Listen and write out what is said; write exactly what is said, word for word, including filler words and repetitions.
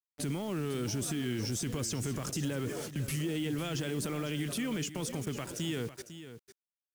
Je, je sais, je sais pas si on fait partie de la, du plus vieil élevage à aller au salon de l'agriculture, mais je pense qu'on fait partie... Euh,